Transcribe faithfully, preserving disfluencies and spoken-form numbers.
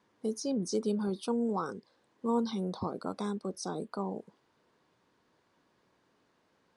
你知唔知點去中環安慶台嗰間缽仔糕